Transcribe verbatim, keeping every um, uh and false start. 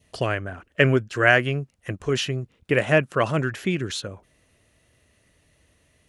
climb out, and with dragging and pushing, get ahead for a hundred feet or so.